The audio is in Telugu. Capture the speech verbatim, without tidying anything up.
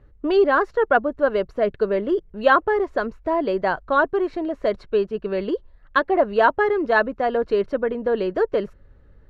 మీ రాష్ట్ర ప్రభుత్వ వెబ్సైట్కు వెళ్లి వ్యాపార సంస్థ లేదా కార్పొరేషన్ల సెర్చ్ పేజీకి వెళ్లి అక్కడ వ్యాపారం జాబితాలో చేర్చబడిందో లేదో తెలుసుకోండి.